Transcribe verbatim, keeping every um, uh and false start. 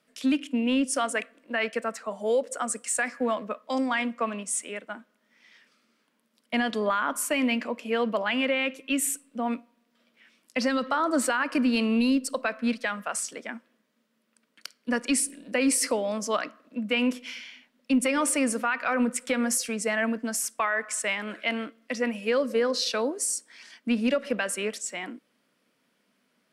Het liep niet zoals ik, dat ik het had gehoopt als ik zag hoe we online communiceerden. En het laatste, en denk ik ook heel belangrijk, is dat er zijn bepaalde zaken die je niet op papier kan vastleggen. Dat is, dat is gewoon zo. Ik denk, in het Engels zeggen ze vaak, oh, er moet chemistry zijn, er moet een spark zijn. En er zijn heel veel shows die hierop gebaseerd zijn.